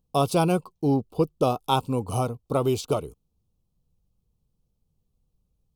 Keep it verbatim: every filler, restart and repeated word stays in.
अचानक ऊ फुत्त आफ्नो घर प्रवेश गर्यो।